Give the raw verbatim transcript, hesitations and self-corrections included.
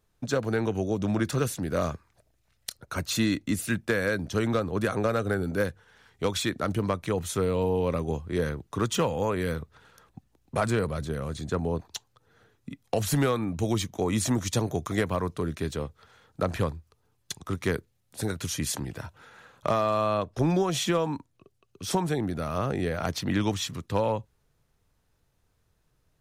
문자 보낸 거 보고 눈물이 터졌습니다. 같이 있을 땐 저 인간 어디 안 가나 그랬는데 역시 남편밖에 없어요라고. 예, 그렇죠. 예, 맞아요, 맞아요. 진짜 뭐 없으면 보고 싶고 있으면 귀찮고 그게 바로 또 이렇게 저 남편 그렇게 생각될 수 있습니다. 아, 공무원 시험 수험생입니다. 예, 아침 일곱 시부터